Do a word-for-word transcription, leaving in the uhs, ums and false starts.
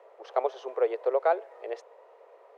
Buscamos es un proyecto local en este